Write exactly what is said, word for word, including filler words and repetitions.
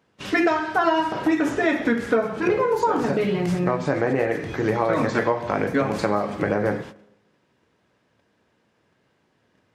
Mitä? Älä! Mitäs teet, tyttö? No mitä mä saan sen pillin sinne? No se menee kyllä ihan oikeassa kohtaa nyt, mutta se vaan menee vielä